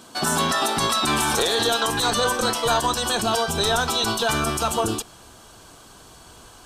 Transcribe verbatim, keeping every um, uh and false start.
Ella no me hace un reclamo ni me sabotea ni enchanta porque